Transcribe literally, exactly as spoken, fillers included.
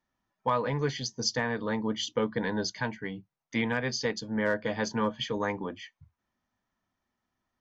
While English is the standard language spoken in this country, the United States of America has no official language.